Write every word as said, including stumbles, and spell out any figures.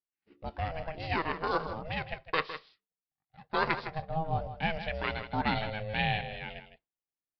Tiedon mietippäs. kahdeksankymmentäluvun ensimmäinen todellinen meemi.